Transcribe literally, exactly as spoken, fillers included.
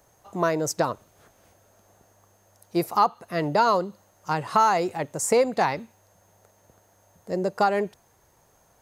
minus down. If up and down are high at the same time, then the current